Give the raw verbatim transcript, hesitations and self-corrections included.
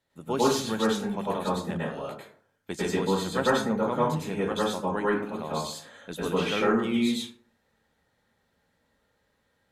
The Voices of Wrestling Podcasting Network. Visit voices of wrestling dot com to hear the rest of our great podcasts, as well as show reviews,